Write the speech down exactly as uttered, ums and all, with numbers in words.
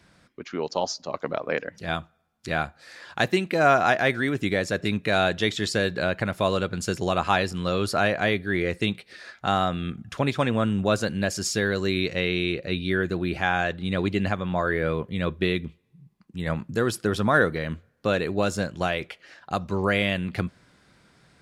which we will also talk about later. Yeah. Yeah, I think uh, I, I agree with you guys. I think uh, Jakester said, uh, kind of followed up and says a lot of highs and lows. I, I agree. I think um, twenty twenty-one wasn't necessarily a, a year that we had, you know, we didn't have a Mario, you know, big, you know, there was there was a Mario game, but it wasn't like a brand com-